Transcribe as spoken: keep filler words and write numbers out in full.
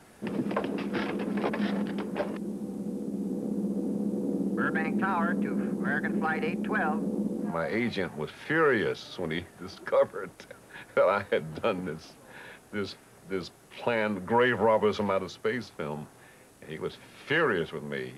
Burbank Tower to American Flight eight twelve. My agent was furious when he discovered that I had done this, this, this planned grave robbers from outer space film. He was furious with me.